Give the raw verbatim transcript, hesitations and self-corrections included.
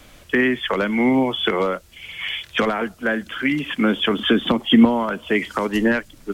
sur l'amour, sur, sur l'altruisme, sur ce sentiment assez extraordinaire qui peut